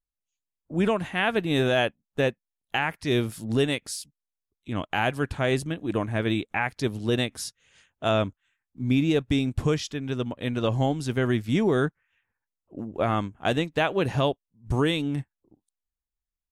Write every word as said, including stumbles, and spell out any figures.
we don't have any of that that active Linux, you know, advertisement. We don't have any active Linux um, media being pushed into the into the homes of every viewer. Um, I think that would help bring